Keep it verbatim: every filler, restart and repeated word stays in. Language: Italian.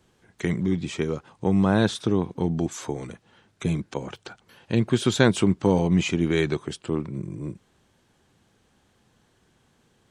che lui diceva o maestro o buffone, che importa. E in questo senso un po' mi ci rivedo, questo